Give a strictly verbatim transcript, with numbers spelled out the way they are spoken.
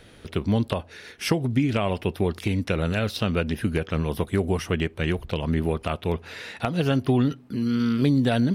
Több mondta, sok bírálatot volt kénytelen elszenvedni, függetlenül azok jogos vagy éppen jogtalan mi voltától. Ám ezentúl minden